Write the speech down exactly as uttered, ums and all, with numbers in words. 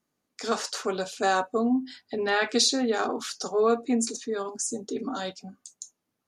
Kraftvolle Färbung, energische, ja oft rohe Pinselführung sind ihm eigen.